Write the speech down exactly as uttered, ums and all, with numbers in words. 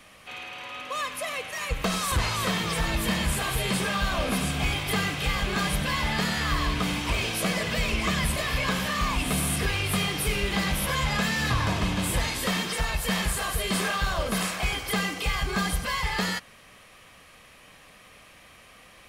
One, two, three, four. Sex and drugs and sausage rolls. It don't get much better. Eat to the beat and stuff your face. Squeeze into that sweater. Sex and drugs and sausage rolls. It don't get much better.